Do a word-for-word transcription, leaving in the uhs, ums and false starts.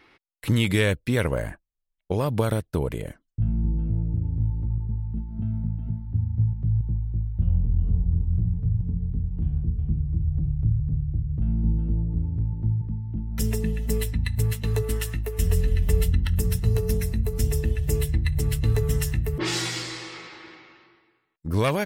Книга первая. Лаборатория. Глава